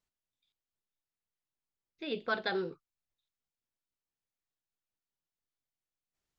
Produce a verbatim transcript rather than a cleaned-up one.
Sí, por tam-